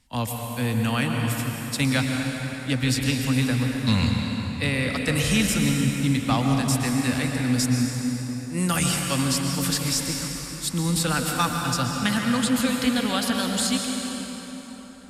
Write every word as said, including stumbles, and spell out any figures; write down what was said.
og øh, nøgen, og tænker, jeg bliver så grint på en helt anden måde. Mm. Øh, og den er hele tiden i, i mit baghoved, den stemme der, ikke? Den er med sådan, nøj, hvor man sådan, hvorfor skal jeg stikke snuden så langt frem? Altså. Men har du nogensinde følt det, når du også har lavet musik?